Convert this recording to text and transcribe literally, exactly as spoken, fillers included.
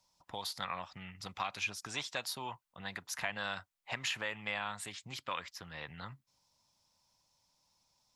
posten dann auch noch ein sympathisches Gesicht dazu und dann gibt es keine Hemmschwellen mehr, sich nicht bei euch zu melden, ne?